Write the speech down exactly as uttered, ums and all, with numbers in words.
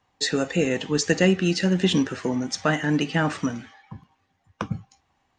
Who appeared was the debut television performance by Andy Kaufman.